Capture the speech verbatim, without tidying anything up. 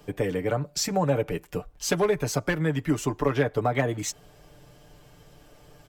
Telegram Simone Repetto. Se volete saperne di più sul progetto, magari vi